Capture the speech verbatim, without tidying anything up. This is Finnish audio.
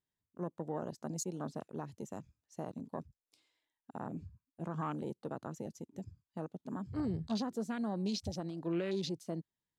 loppuvuodesta, niin silloin se lähti se, se niin kuin, ähm, rahaan liittyvät asiat sitten helpottamaan. Mm. Osaatko sanoa, mistä sä niin kuin löysit sen